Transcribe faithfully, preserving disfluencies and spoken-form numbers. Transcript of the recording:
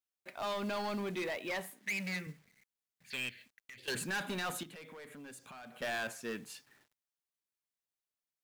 oh, no one would do that. Yes, they do. So if, if there's nothing else you take away from this podcast, it's